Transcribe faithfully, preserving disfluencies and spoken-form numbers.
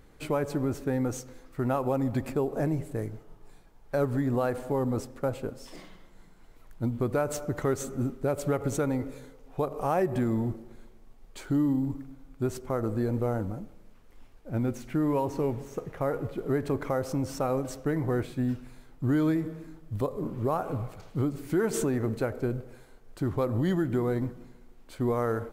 Schweitzer was famous for not wanting to kill anything. Every life form was precious. And, but that's because that's representing what I do to this part of the environment. And it's true also Car Rachel Carson's Silent Spring, where she really fiercely objected to what we were doing to our